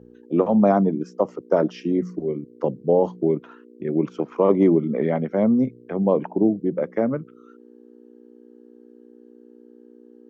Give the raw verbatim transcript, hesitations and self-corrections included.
اللي هم يعني الاستاف بتاع الشيف والطباخ والسفراجي وال... يعني فاهمني، هم الكرو بيبقى كامل.